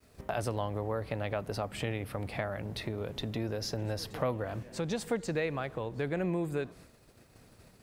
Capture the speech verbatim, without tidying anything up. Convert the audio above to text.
As a longer work, and I got this opportunity from Karen to, uh, to do this in this program. So just for today, Michael, they're going to move the